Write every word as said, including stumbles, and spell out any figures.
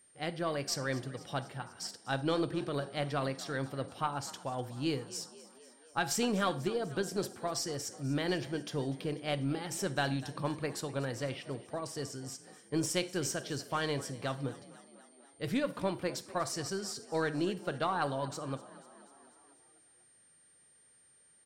Agile X R M to the podcast. I've known the people at Agile X R M for the past twelve years. I've seen how their business process management tool can add massive value to complex organizational processes in sectors such as finance and government. If you have complex processes or a need for dialogues on the